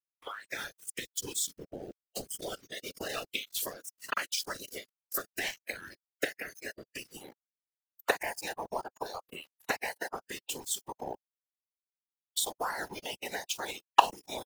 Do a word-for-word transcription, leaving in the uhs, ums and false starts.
My God, he's been to a Super Bowl, who's won many playoff games for us. I traded him for that guy. That guy's never been here. That guy's never won a playoff game. That guy's never been to a Super Bowl. So why are we making that trade? Oh, we want